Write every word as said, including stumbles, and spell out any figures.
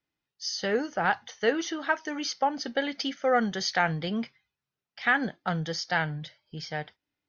so that those who have the responsibility for understanding can understand, he said.